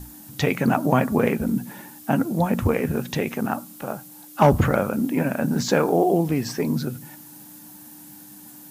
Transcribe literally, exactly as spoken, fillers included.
taken up White Wave, and and White Wave have taken up uh, Alpro, and you know, and so all, all these things have